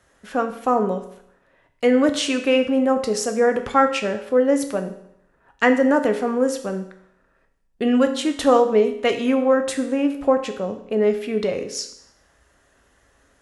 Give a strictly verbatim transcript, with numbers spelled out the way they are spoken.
from Falmouth, in which you gave me notice of your departure for Lisbon, and another from Lisbon, in which you told me that you were to leave Portugal in a few days.